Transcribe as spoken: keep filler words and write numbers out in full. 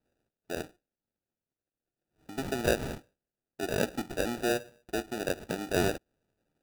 Ende.